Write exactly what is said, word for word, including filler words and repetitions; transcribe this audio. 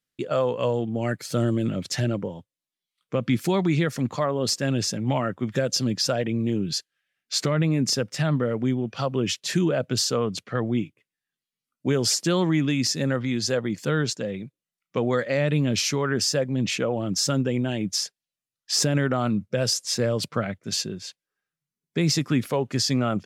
C O O Mark Thurman of Tenable. But before we hear from Carlos Dennis and Mark, we've got some exciting news. Starting in September, we will publish two episodes per week. We'll still release interviews every Thursday, but we're adding a shorter segment show on Sunday nights centered on best sales practices, basically focusing on